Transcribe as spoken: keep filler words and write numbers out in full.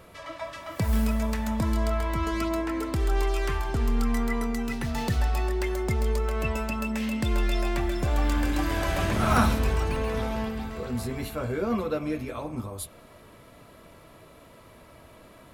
Wollen Sie mich verhören oder mir die Augen raus?